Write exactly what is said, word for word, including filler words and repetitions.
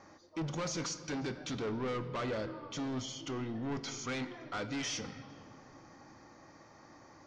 It was extended to the rear by a two-story wood frame addition.